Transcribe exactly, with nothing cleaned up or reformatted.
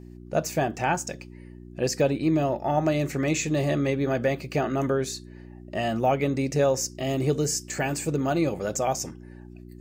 That's fantastic. I just got to email all my information to him, maybe my bank account numbers and login details, and he'll just transfer the money over. That's awesome.